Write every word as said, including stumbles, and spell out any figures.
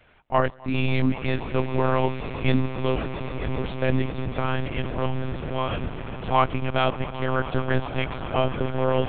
Our theme is the world's influence, and we're spending some time in Romans one, talking about the characteristics of the world